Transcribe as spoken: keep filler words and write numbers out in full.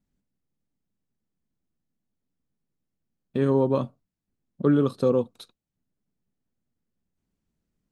ايه هو بقى؟ قول لي الاختيارات.